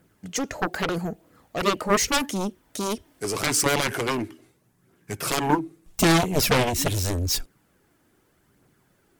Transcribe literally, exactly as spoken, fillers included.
जुट हो खड़े हों और ये घोषणा की कि אזרחי ישראל היקרים, התחלנו. Dear Israeli citizens,